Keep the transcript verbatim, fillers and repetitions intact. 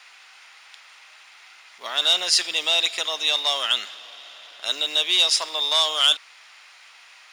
وعن أنس بن مالك رضي الله عنه أن النبي صلى الله عليه